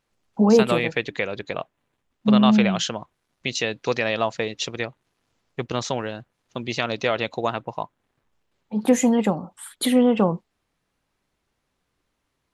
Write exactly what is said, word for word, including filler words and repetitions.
三刀运我也觉得，费就给了就给了，不能浪费粮嗯，食嘛，并且多点了也浪费，吃不掉，又不能送人，放冰箱里第二天口感还不好。就是那种就是那种